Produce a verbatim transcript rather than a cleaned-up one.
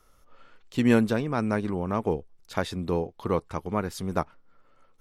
김 위원장이 만나길 원하고 자신도 그렇다고 말했습니다.